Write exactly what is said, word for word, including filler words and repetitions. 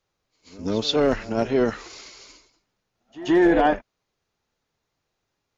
No, sir, not here. Jude, I...